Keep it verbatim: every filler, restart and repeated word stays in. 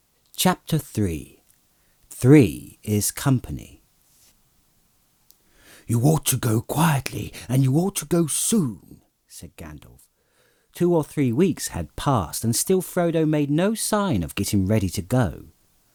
Chapter three. Three is company. "You ought to go quietly, and you ought to go soon," said Gandalf. Two or three weeks had passed, and still Frodo made no sign of getting ready to go.